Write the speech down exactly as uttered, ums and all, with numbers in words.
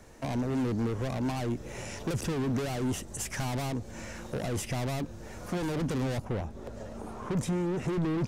ama u midnimo ama ay laftooda ay iskaabaan oo ay iskaabaan kuwa ugu daran waa kuwa runtii wixii